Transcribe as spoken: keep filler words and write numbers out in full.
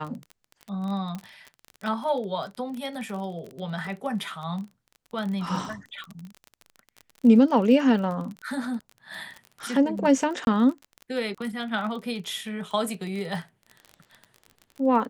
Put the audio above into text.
嗯，然后我冬天的时候，我们还灌肠，灌那种腊肠。你们老厉害了，还能灌香肠？对，灌香肠，然后可以吃好几个月。哇，